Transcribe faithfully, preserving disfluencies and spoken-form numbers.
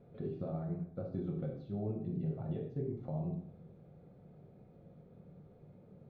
würde ich sagen, dass die Subventionen in ihrer jetzigen Form